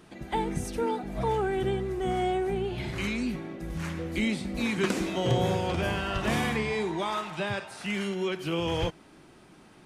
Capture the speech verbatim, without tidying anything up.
Extraordinary. He is even more than anyone that you adore.